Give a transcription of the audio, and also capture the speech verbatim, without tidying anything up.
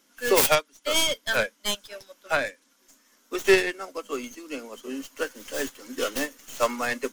そう、把握した。はい。年金を求める。はい。そして、なおかつ、移住連はそういう人たちに対してみてはね、さんまん円で